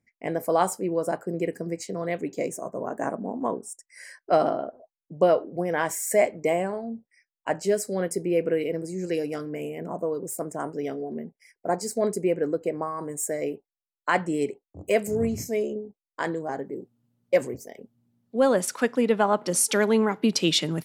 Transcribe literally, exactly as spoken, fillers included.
And the philosophy was I couldn't get a conviction on every case, although I got them on most. Uh, but when I sat down, I just wanted to be able to, and it was usually a young man, although it was sometimes a young woman, but I just wanted to be able to look at mom and say, I did everything I knew how to do, everything. Willis quickly developed a sterling reputation with